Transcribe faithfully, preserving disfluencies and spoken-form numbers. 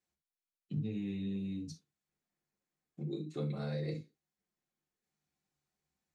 Mm, uy, pues madre.